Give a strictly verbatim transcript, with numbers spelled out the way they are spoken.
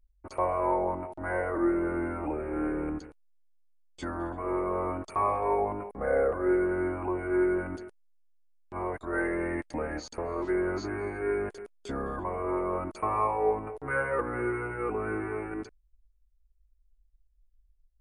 Germantown, Maryland. Germantown, Maryland. A great place to visit. Germantown, Maryland.